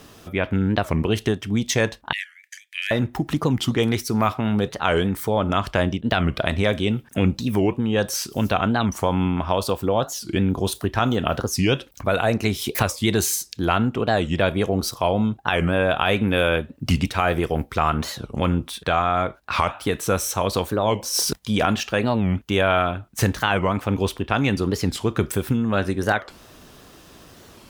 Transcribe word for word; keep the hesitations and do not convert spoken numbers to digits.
Wir hatten davon berichtet, WeChat ein Publikum zugänglich zu machen mit allen Vor- und Nachteilen, die damit einhergehen. Und die wurden jetzt unter anderem vom House of Lords in Großbritannien adressiert, weil eigentlich fast jedes Land oder jeder Währungsraum eine eigene Digitalwährung plant. Und da hat jetzt das House of Lords die Anstrengungen der Zentralbank von Großbritannien so ein bisschen zurückgepfiffen, weil sie gesagt